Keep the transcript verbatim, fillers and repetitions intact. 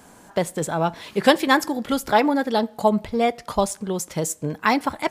Bestes, aber ihr könnt Finanzguru Plus drei Monate lang komplett kostenlos testen. Einfach App